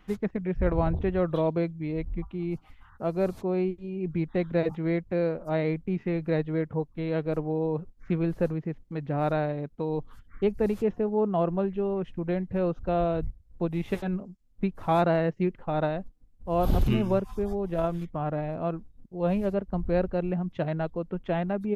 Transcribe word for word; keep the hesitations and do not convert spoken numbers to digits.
तरीके से डिसएडवांटेज और ड्रॉबैक भी है, क्योंकि अगर कोई बीटेक ग्रेजुएट आईआईटी से ग्रेजुएट होके अगर वो सिविल सर्विसेज में जा रहा है, तो एक तरीके से वो नॉर्मल जो स्टूडेंट है उसका पोजीशन भी खा रहा है, सीट खा रहा है, और अपने हम्म। वर्क पे वो जा नहीं पा रहा है। और वहीं अगर कंपेयर कर ले हम चाइना को, तो चाइना भी